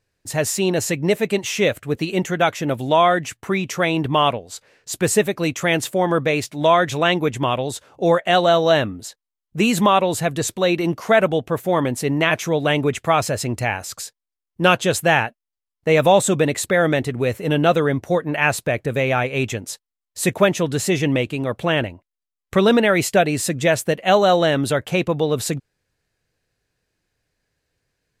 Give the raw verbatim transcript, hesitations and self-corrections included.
has seen a significant shift with the introduction of large, pre-trained models, specifically transformer-based large language models, or L L Ms. These models have displayed incredible performance in natural language processing tasks. Not just that, they have also been experimented with in another important aspect of A I agents: sequential decision-making or planning. Preliminary studies suggest that L L Ms are capable of